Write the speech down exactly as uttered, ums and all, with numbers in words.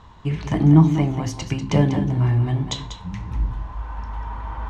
that nothing was to be done at the moment.